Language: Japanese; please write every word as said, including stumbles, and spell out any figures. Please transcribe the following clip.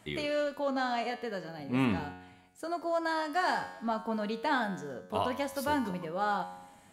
っていうコーナーやってたじゃないですか、うん、そのコーナーが、まあ、このリターンズポッドキャスト番組では